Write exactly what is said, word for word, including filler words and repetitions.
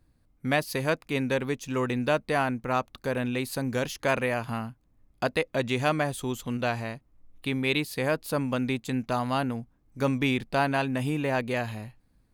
ਮੈਂ ਸਿਹਤ ਕੇਂਦਰ ਵਿੱਚ ਲੋੜੀਂਦਾ ਧਿਆਨ ਪ੍ਰਾਪਤ ਕਰਨ ਲਈ ਸੰਘਰਸ਼ ਕਰ ਰਿਹਾ ਹਾਂ, ਅਤੇ ਅਜਿਹਾ ਮਹਿਸੂਸ ਹੁੰਦਾ ਹੈ ਕਿ ਮੇਰੀ ਸਿਹਤ ਸੰਬੰਧੀ ਚਿੰਤਾਵਾਂ ਨੂੰ ਗੰਭੀਰਤਾ ਨਾਲ ਨਹੀਂ ਲਿਆ ਗਿਆ ਹੈ।